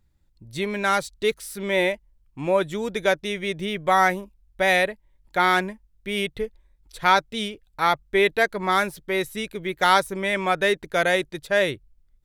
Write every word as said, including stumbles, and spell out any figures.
जिम्नास्टिक्समे मोजूद गतिविधि बाँहि, पएर, कान्ह, पीठ, छाती आ पेटक मांसपेशीक विकासमे मदति करैत छै।